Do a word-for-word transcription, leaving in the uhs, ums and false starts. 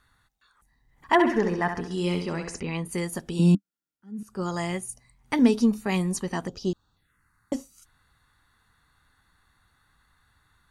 I would really love to hear your experiences of being unschoolers and making friends with other people.